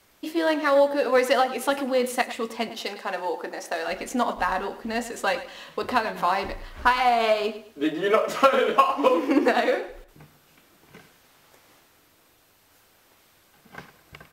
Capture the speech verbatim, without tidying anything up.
You feeling how awkward, or is it like, it's like a weird sexual tension kind of awkwardness though, like it's not a bad awkwardness, it's like, what kind of vibe? Hi! Did you not turn it off? No.